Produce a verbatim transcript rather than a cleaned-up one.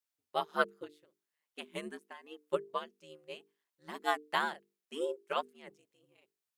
بہت خوش ہوں کہ ہندوستانی فٹ بال ٹیم نے لگاتار تین ٹرافیاں جیتی ہیں۔